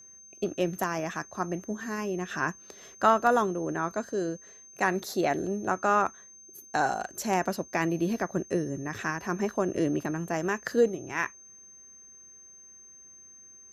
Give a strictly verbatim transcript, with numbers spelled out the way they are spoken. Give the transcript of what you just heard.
อิ่มเอมใจอะค่ะความเป็นผู้ให้นะคะก็ก็ลองดูเนาะก็คือการเขียนแล้วก็แชร์ประสบการณ์ดีๆให้กับคนอื่นนะคะทำให้คนอื่นมีกำลังใจมากขึ้นอย่างเงี้ย